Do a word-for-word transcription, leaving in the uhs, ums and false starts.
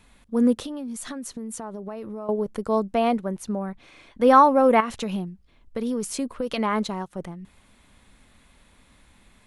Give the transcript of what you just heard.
When the king and his huntsmen saw the white roe with the gold band once more, they all rode after him, but he was too quick and agile for them.